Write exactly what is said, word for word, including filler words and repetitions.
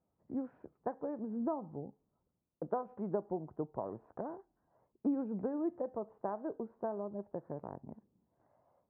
już, tak powiem, znowu doszli do punktu Polska i już były te podstawy ustalone w Teheranie.